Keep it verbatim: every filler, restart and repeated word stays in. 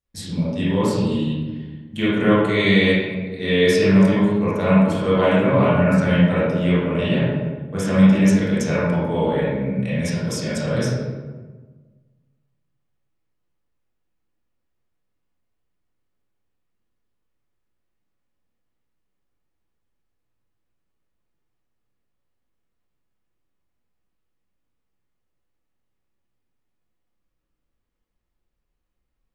sus motivos, y yo creo que, eh, si el motivo que cortaron, pues, fue válido, al menos también para ti o para ella, pues, también tienes que pensar un poco en en esa cuestión, ¿sabes?